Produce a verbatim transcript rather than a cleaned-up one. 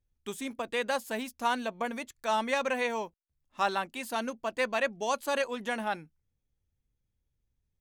ਤੁਸੀਂ ਪਤੇ ਦਾ ਸਹੀ ਸਥਾਨ ਲੱਭਣ ਵਿੱਚ ਕਾਮਯਾਬ ਰਹੇ ਹੋ, ਹਾਲਾਂਕਿ ਸਾਨੂੰ ਪਤੇ ਬਾਰੇ ਬਹੁਤ ਸਾਰੇ ਉਲਝਣ ਹਨ।